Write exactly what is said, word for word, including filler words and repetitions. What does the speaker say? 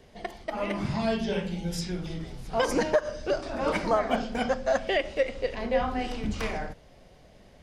I'm hijacking this here meeting. Okay. I now make you chair.